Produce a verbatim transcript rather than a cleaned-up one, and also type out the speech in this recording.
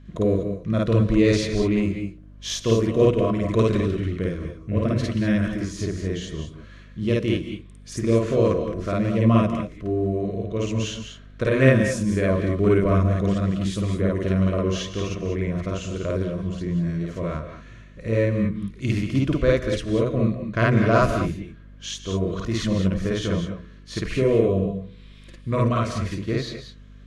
να τον πιέσει πολύ στο δικό του αμυντικό τρίτο του γηπέδου, mm. όταν ξεκινάει να χτίσει τις επιθέσεις του. Γιατί στη Λεωφόρο που θα είναι γεμάτη, που ο κόσμος τρελαίνεται στην ιδέα ότι μπορεί ο Παναθηναϊκός να νικήσει τον Ολυμπιακό και να μεγαλώσει τόσο πολύ, να φτάσει στους δεκατρείς βαθμούς στην διαφορά. Ε, οι δικοί του παίκτες που έχουν κάνει λάθη στο χτίσιμο των επιθέσεων σε πιο νορμάλ συνθήκες,